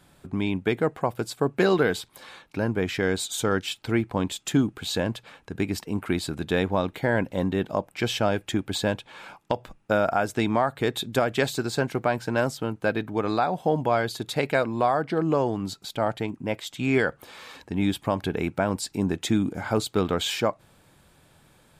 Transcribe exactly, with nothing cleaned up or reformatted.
would mean bigger profits for builders. Glenveagh shares surged three point two percent, the biggest increase of the day, while Cairn ended up just shy of two percent, up uh, as the market digested the central bank's announcement that it would allow home buyers to take out larger loans starting next year. The news prompted a bounce in the two house builders' shop